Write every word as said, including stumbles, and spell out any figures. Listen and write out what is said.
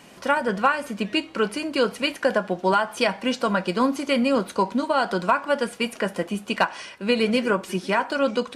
Страда дваесет и пет проценти од светската популација, при што македонците не отскокнуваат од ваквата светска статистика, вели невропсихијаторот доктор